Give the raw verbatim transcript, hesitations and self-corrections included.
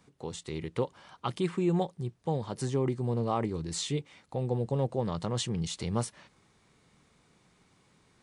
こうしていると、秋冬も日本初上陸ものがあるようですし、今後もこのコーナー楽しみにしています。